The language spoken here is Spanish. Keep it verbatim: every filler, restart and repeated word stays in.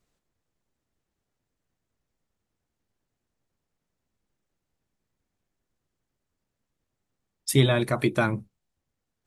Sí, la del capitán.